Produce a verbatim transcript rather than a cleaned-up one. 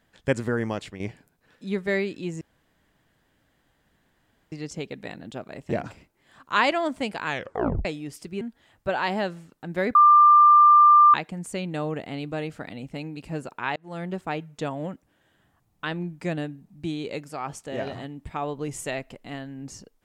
That's very much me. You're very easy to take advantage of, I think. Yeah. I don't think I I used to be, but I have, I'm very, I can say no to anybody for anything because I've learned if I don't, I'm going to be exhausted yeah. and probably sick and